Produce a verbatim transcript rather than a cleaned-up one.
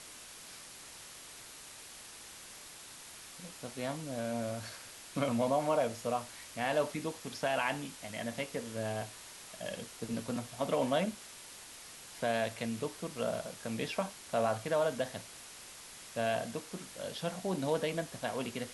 طب يا عم آه، الموضوع مرعب الصراحه. يعني أنا لو في دكتور سأل عني، يعني انا فاكر آه، آه، كنا كنا في محاضره اونلاين، فكان دكتور آه، كان بيشرح، فبعد كده ولد دخل، فالدكتور آه، شرحه ان هو دايما تفاعلي كده